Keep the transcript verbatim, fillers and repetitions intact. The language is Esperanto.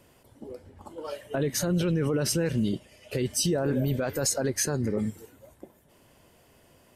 Aleksandro ne volas lerni, kaj tial mi batas Aleksandron.